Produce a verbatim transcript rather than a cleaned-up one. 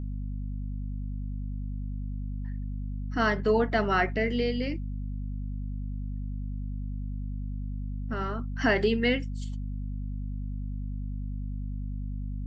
हाँ, दो टमाटर ले ले। हाँ, हरी मिर्च।